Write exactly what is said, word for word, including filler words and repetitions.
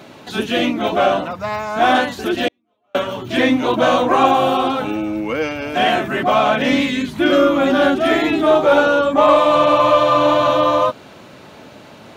That's the jingle bell. That's the jingle bell. Jingle bell rock. Everybody's doing a jingle bell rock.